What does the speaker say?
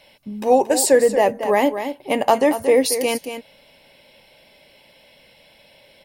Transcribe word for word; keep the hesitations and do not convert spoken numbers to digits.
Bolt asserted that Brent and other fair-skinned